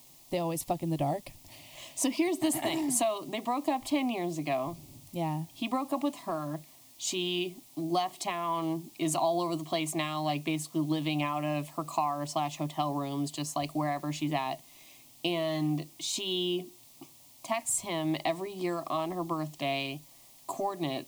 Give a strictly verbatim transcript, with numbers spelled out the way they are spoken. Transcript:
They always fuck in the dark. So here's this thing. So they broke up ten years ago. Yeah. He broke up with her. She left town, is all over the place now, like basically living out of her car slash hotel rooms, just like wherever she's at. And she texts him every year on her birthday coordinates